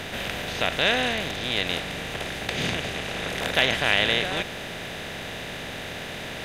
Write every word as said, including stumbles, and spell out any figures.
สัตว์เอ้ยนี่นี่ใจหายเลย